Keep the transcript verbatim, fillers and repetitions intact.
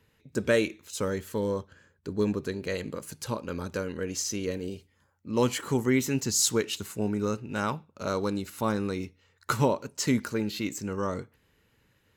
debate, sorry, for the Wimbledon game, but for Tottenham, I don't really see any logical reason to switch the formula now uh, when you finally got two clean sheets in a row.